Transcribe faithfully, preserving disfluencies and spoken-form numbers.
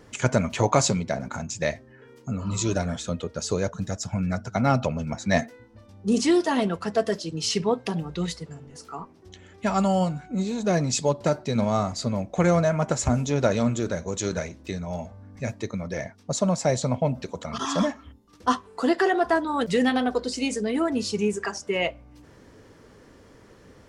生き方の教科書みたいな感じで、あのにじゅう代の人にとってはそう役に立つ本になったかなと思いますね。にじゅう代の方たちに絞ったのはどうしてなんですか？いや、あのにじゅう代に絞ったっていうのは、そのこれをねまたさんじゅう代、よんじゅう代、ごじゅう代っていうのをやっていくので、その最初の本ってことなんですよね。あ、これからまたあのじゅうななのことシリーズのようにシリーズ化して